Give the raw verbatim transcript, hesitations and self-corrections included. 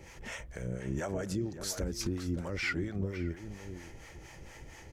Я водил, кстати, и машину, и...